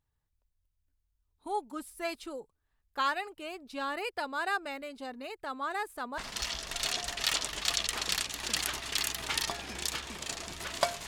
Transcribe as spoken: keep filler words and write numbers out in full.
હું ગુસ્સે છું કારણ કે જ્યારે તમારા મેનેજરને તમારા સમય